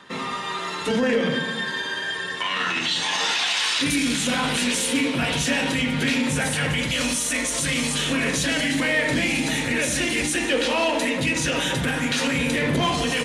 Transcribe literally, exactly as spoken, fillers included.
For real. These rhymes is sweet like jelly beans. I carry M sixteens with a cherry red bean. And a chicken to your bone and get your belly clean. And pump with it.